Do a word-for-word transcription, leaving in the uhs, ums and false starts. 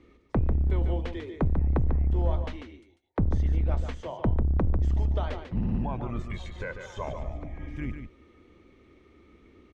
Eu voltei, tô aqui, se liga só, escuta aí. Marvelous Step Sound.